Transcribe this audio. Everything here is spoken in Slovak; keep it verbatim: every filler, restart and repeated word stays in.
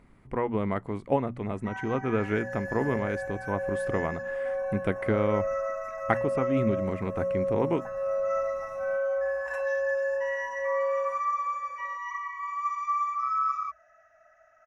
problém, ako ona to naznačila, teda, že je tam problém a je z toho celá frustrovaná. No tak uh, ako sa vyhnúť možno takýmto, lebo